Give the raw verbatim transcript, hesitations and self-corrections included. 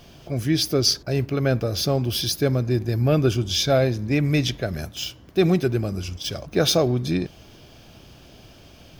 com vistas à implementação do sistema de demandas judiciais de medicamentos. Tem muita demanda judicial, que a saúde